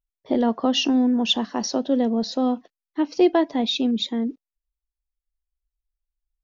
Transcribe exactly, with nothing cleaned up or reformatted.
پلاکاشون، مشخصات و لباسا هفته بعد تشییع میشن.